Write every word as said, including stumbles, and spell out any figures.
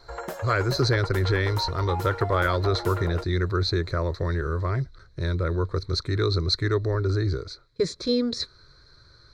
Hi, this is Anthony James. I'm a vector biologist working at the University of California, Irvine, and I work with mosquitoes and mosquito-borne diseases. His team's